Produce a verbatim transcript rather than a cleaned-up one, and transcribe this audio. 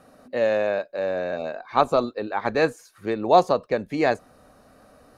حصل الأحداث في الوسط كان فيها